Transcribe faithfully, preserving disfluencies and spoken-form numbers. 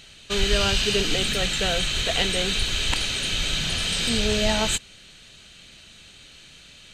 We realized we didn't make like the, the ending. Yeah.